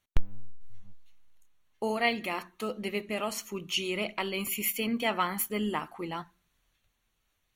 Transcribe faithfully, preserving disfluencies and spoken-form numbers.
Ora il gatto deve però sfuggire alle insistenti avance dell'aquila.